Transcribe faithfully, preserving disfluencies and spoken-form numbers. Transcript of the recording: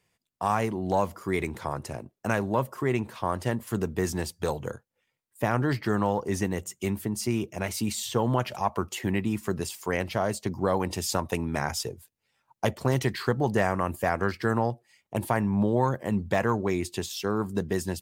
I love creating content, and I love creating content for the business builder. Founders Journal is in its infancy, and I see so much opportunity for this franchise to grow into something massive. I plan to triple down on Founders Journal and find more and better ways to serve the business